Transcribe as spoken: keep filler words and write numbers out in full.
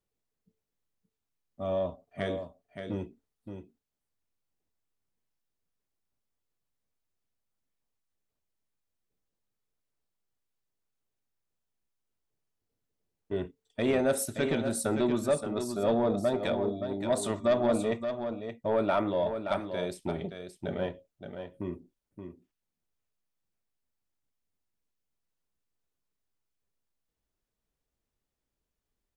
اه حلو. اه حلو. مم. مم. مم. هي مم. نفس هي فكرة نفس الصندوق فكرة بالظبط، الصندوق بس بالظبط، هو بس البنك هو أو البنك او المصرف ده هو اللي المصرف إيه، ده هو اللي ايه، هو اللي هو عامله اللي تحت عامله اسمه تحت إيه. اسمه تمام. ايه. تمام. مم. مم.